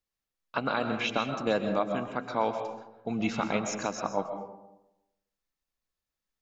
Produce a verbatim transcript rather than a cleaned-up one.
An einem Stand werden Waffeln verkauft, um die Vereinskasse aufzufüllen.